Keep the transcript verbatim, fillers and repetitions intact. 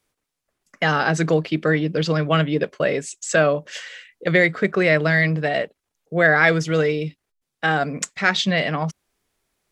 Uh, as a goalkeeper, you, there's only one of you that plays. So very quickly, I learned that where I was really um, passionate and also